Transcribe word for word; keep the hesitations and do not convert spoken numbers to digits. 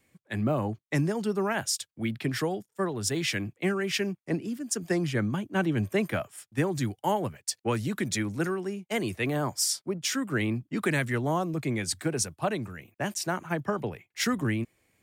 and mow, and they'll do the rest. Weed control, fertilization, aeration, and even some things you might not even think of. They'll do all of it, while you can do literally anything else. With TruGreen, you can have your lawn looking as good as a putting green. That's not hyperbole. TruGreen